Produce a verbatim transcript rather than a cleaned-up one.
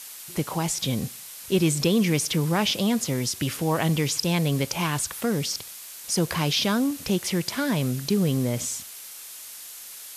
the question. It is dangerous to rush answers before understanding the task first, so Kaisheng takes her time doing this.